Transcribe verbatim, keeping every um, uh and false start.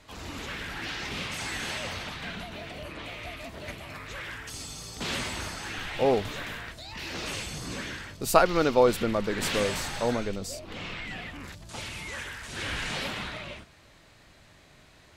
Oh. The Cybermen have always been my biggest foes. Oh my goodness.